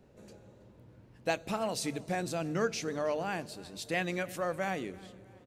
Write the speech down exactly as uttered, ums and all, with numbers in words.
That policy depends on nurturing our alliances and standing up for our values.